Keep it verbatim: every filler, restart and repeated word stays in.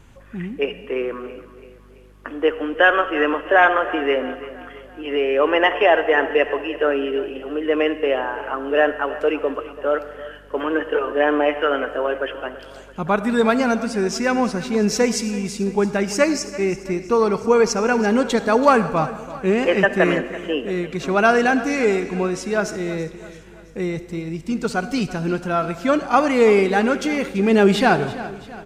uh-huh. este, de juntarnos y de mostrarnos y de, y de homenajear de, de a poquito y, y humildemente a, a un gran autor y compositor como es nuestro gran maestro don Atahualpa Yupanqui. A partir de mañana, entonces, decíamos, allí en seis y cincuenta y seis, este, todos los jueves habrá una noche Atahualpa, ¿eh? Exactamente, este, sí. eh, que llevará adelante, eh, como decías, eh, este, distintos artistas de nuestra región. Abre la noche Jimena Villaro.